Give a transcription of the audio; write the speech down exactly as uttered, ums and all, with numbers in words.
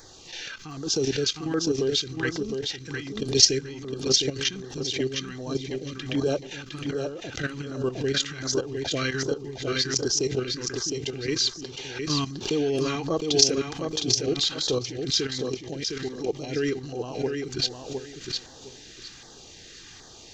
Um, it says it does forward, reverse, and brake reverse, and you can disable the reverse function. And if you're wondering why you don't want to do that, there are apparently a number of racetracks that require that require disablers in order for you to race. Um, it will allow up to seven point two volts. So if you're considering a point four volt battery, it will allow with this.